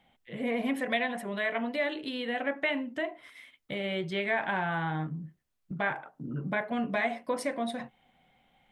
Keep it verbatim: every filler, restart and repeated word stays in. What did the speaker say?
Es enfermera en la Segunda Guerra Mundial y de repente eh, llega a... Va, va, con, va a Escocia con su esposa